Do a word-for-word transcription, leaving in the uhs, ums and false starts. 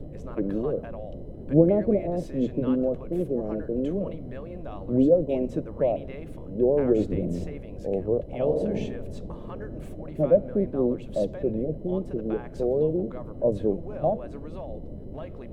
is not a cut at all, but merely a decision not to put four hundred twenty million dollars into the rainy day fund, our state's savings account. He also shifts one hundred forty-five million dollars of spending onto the backs of local governments who will, as a result, likely